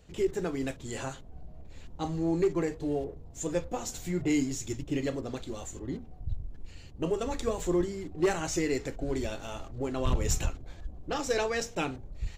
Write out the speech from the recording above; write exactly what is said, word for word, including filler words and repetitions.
kete na wina kieha amu nigoretwo for the past few days githikiriria muthamaki wa bururi na muthamaki wa bururi ni aracerete kuria uh, mwena wa Western na acera Western